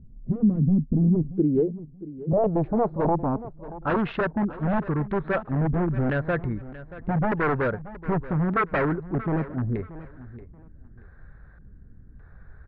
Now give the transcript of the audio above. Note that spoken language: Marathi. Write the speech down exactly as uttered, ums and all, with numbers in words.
हे माझी प्रिय स्त्रिये, या विष्णू स्वरूपात आयुष्यातील अनेक ऋतूचा अनुभव घेण्यासाठी तुझ्या बरोबर हे सहावे पाऊल उचलत आहे.